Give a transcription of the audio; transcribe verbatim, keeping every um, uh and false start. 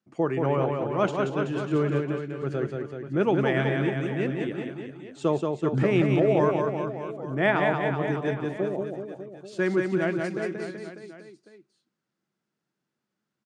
importing oil from Russia. They're just doing it with a middleman in India. So they're paying more now than what they did before. Same with the United States.